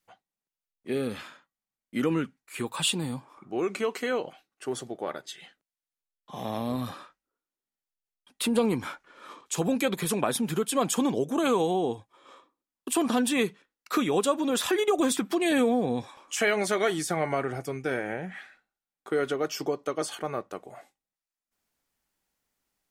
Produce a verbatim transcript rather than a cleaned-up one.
예, 이름을 기억하시네요. 뭘 기억해요? 줘서 보고 알았지. 아, 팀장님, 저분께도 계속 말씀드렸지만 저는 억울해요. 전 단지 그 여자분을 살리려고 했을 뿐이에요. 최 형사가 이상한 말을 하던데 그 여자가 죽었다가 살아났다고.